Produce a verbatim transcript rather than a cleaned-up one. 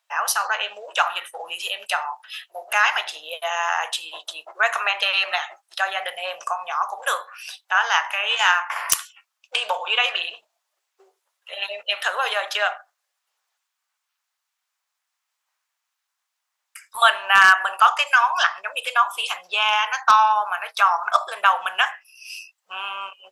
sau đó em muốn chọn dịch vụ gì thì em chọn. Một cái mà chị chị chị recommend cho em nè, cho gia đình em, con nhỏ cũng được, đó là cái uh, đi bộ dưới đáy biển. Em em thử bao giờ chưa? Mình à, mình có cái nón lặn giống như cái nón phi hành gia, nó to mà nó tròn, nó úp lên đầu mình đó. Uhm,